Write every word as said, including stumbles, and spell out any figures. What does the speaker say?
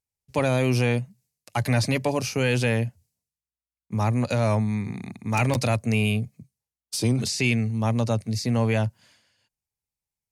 povedajú, že ak nás nepohoršuje, že marno, um, marnotratný syn? syn, marnotratní synovia